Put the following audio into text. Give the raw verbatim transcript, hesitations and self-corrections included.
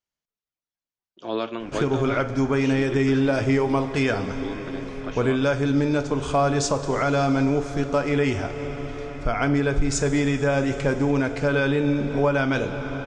يؤخره العبد بين يدي الله يوم القيامة، ولله المنة الخالصة على من وفق إليها فعمل في سبيل ذلك دون كلل ولا ملل.